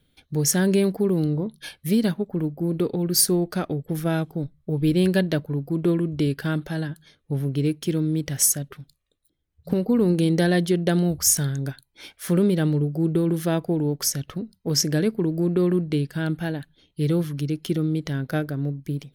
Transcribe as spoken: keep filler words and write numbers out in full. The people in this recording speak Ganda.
Bw'osanga enkulungo, viirako ku luguudo olusooka okuvaako obeerenga dda ku luguudo oludda e Kampala ovugire kilomita ssatu. Ku nkulungo endala gy'oddamu okusanga, fulumira mu luguudo oluvaako olwokusatu osigale ku luguudo oludda e Kampala era ovugire kilomita nkaaga mu bbiri.